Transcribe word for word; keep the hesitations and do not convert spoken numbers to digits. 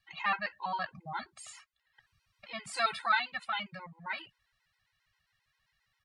have it all at once. And so trying to find the right